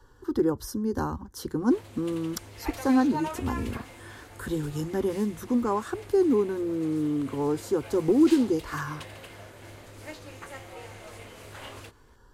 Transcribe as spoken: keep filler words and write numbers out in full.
후들이 없습니다. 지금은 음, 속상한 일이지만요. 그래요. 옛날에는 누군가와 함께 노는 것이었죠. 모든 게 다.